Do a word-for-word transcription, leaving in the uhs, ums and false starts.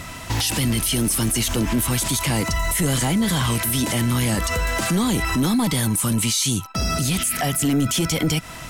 Spendet vierundzwanzig Stunden Feuchtigkeit. Für reinere Haut wie erneuert. Neu, Normaderm von Vichy. Jetzt als limitierte Entdeckung.